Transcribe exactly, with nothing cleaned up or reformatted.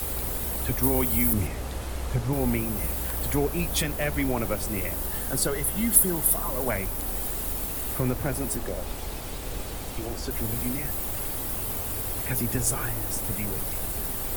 to draw you near, to draw me near, to draw each and every one of us near. And so if you feel far away from the presence of God, he wants to draw you near because he desires to be with you.